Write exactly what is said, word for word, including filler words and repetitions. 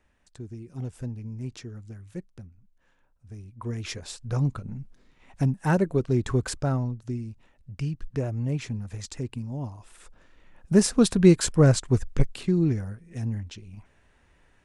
to the unoffending nature of their victim, the gracious Duncan, and adequately to expound the deep damnation of his taking off, this was to be expressed with peculiar energy.